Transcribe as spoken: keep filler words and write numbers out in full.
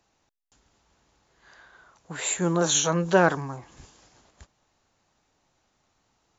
ой у нас жандармы